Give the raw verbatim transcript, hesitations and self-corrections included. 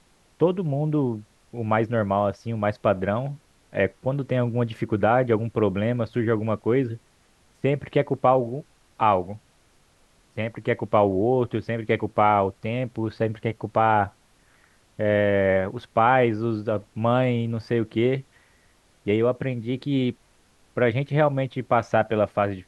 Todo mundo, o mais normal assim, o mais padrão, é quando tem alguma dificuldade, algum problema, surge alguma coisa, sempre quer culpar algum, algo. Sempre quer culpar o outro, sempre quer culpar o tempo, sempre quer culpar eh, os pais, os, a mãe, não sei o quê. E aí eu aprendi que para a gente realmente passar pela fase